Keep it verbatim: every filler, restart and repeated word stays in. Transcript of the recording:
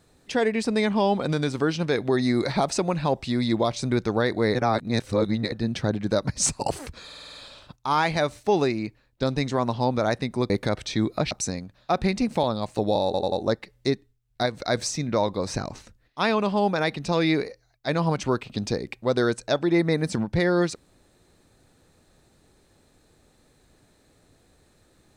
try to do something at home, and then there's a version of it where you have someone help you, you watch them do it the right way. I didn't try to do that myself. I have fully done things around the home that I think look wake up to a shopsing, a painting falling off the wall. Like it, I've I've seen it all go south. I own a home, and I can tell you, I know how much work it can take, whether it's everyday maintenance and repairs.